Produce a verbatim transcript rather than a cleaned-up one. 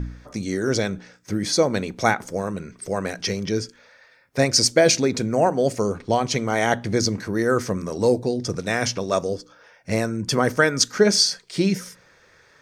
the years and through so many platform and format changes. Thanks especially to Normal for launching my activism career from the local to the national levels, and to my friends Chris, Keith,